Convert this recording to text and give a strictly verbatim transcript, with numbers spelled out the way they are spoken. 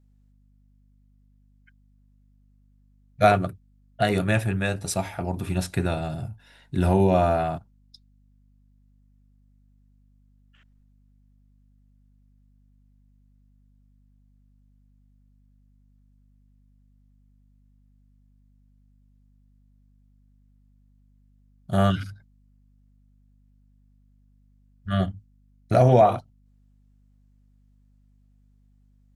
فاهمك. ايوه مية في المية انت صح، برضه في ناس كده اللي هو. اه. اه. لا هو